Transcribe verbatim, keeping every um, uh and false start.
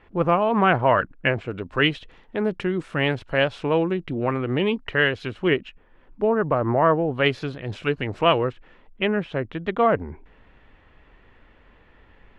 "With all my heart," answered the priest, and the two friends passed slowly to one of the many terraces which, bordered by marble vases and sleeping flowers, intersected the garden.